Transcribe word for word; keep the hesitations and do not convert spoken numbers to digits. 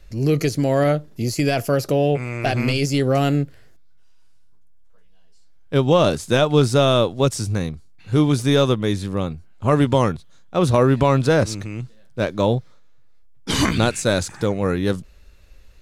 Lucas Moura, you see that first goal? Mm-hmm. That mazy run? It was. That was, uh, what's his name? Who was the other mazy run? Harvey Barnes. That was Harvey Barnes-esque, mm-hmm. that goal. Not Sask, don't worry. You have